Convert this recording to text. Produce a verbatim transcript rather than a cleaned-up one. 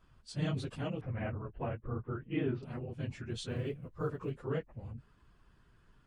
Sam's account of the matter, replied Perker, is, I will venture to say, a perfectly correct one.